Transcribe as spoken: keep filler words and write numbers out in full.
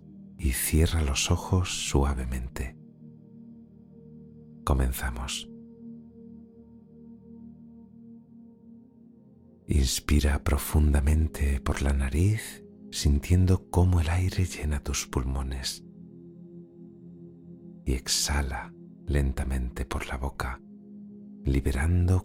y cierra los ojos suavemente. Comenzamos. Inspira profundamente por la nariz, sintiendo cómo el aire llena tus pulmones. Y exhala lentamente por la boca, liberando